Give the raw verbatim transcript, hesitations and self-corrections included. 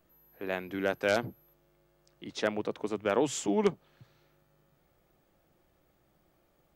lendülete. Így sem mutatkozott be rosszul.